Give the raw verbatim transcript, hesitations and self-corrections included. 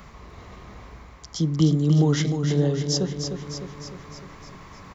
Тебе не может нравиться?